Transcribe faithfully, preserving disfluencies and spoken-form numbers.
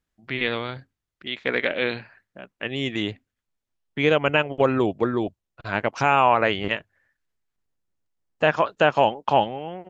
พี่ก็เลยว่าพี่ก็เลยก็เอออันนี้ดีพี่ก็ต้องมานั่งวนลูปวนลูปหากับข้าวอะไรอย่างเงี้ยแต่ของแต่ของของ